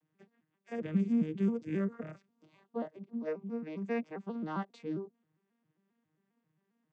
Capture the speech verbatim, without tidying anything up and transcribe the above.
I don't even do with the aircraft. But we're being very careful not to